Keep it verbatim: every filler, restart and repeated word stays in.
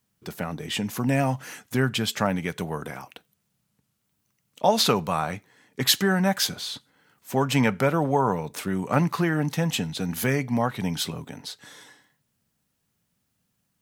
the foundation. For now, they're just trying to get the word out. Also by Experonexus, forging a better world through unclear intentions and vague marketing slogans.